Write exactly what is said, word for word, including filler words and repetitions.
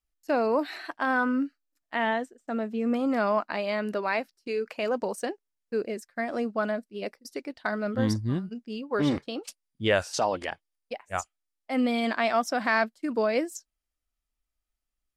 So, um, as some of you may know, I am the wife to Caleb Olson, who is currently one of the acoustic guitar members mm-hmm. on the worship mm. team. Yes, solid guy. Yes. Yeah. And then I also have two boys.